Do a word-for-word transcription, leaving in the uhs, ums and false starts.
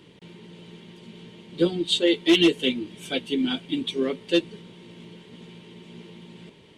"Don't say anything," Fatima interrupted.